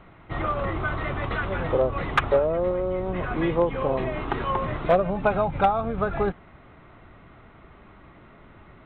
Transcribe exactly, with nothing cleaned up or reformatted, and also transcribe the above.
Tração e voltamos. Agora vamos pegar o carro e vai conhecer.